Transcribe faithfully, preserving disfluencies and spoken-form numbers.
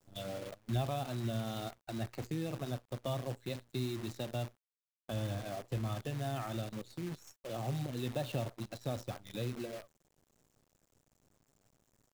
نرى أن أن كثير من التطرف يأتي بسبب اعتمادنا على نصوص هم لبشر بالأساس، يعني